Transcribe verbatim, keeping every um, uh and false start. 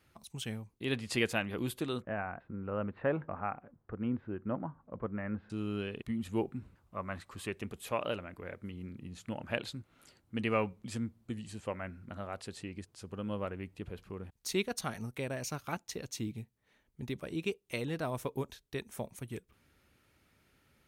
Museum. Et af de tiggertegn, vi har udstillet, er lavet af metal og har på den ene side et nummer, og på den anden side byens våben. Og man kunne sætte dem på tøjet, eller man kunne have dem i en, i en snor om halsen. Men det var jo ligesom beviset for, at man, man havde ret til at tigge, så på den måde var det vigtigt at passe på det. Tiggertegnet gav der altså ret til at tigge, men det var ikke alle, der var forundt den form for hjælp.